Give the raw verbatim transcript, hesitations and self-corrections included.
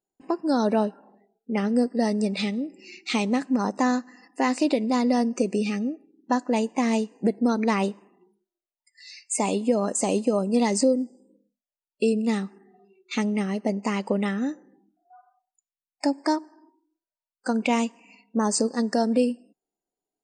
Bất ngờ rồi. Nó ngước lên nhìn hắn, hai mắt mở to, và khi định la lên thì bị hắn bắt lấy tay, bịt mồm lại. Giãy giụa, giãy giụa như là run. Im nào, hắn nói bên tai của nó. Cốc cốc. Con trai, mau xuống ăn cơm đi.